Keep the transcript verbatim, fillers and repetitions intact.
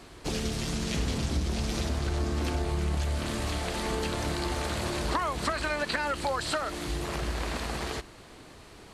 Crew, president accounted for, sir.